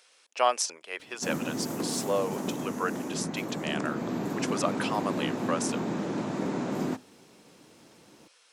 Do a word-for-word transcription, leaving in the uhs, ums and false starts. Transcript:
Johnson gave his evidence in a slow, deliberate, and distinct manner, which was uncommonly impressive.